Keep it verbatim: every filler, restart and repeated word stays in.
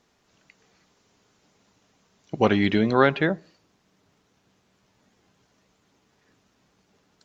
What are you doing around here?